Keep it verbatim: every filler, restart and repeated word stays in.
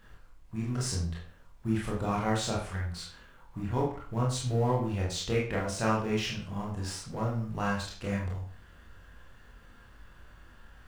We listened. We forgot our sufferings. We hoped once more we had staked our salvation on this one last gamble.